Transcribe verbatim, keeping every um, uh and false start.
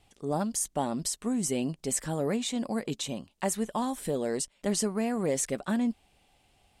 lumps, bumps, bruising, discoloration, or itching. As with all fillers, there's a rare risk of unintentional